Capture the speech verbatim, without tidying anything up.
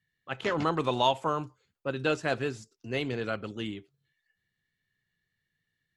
I can't remember the law firm, but it does have his name in it, I believe.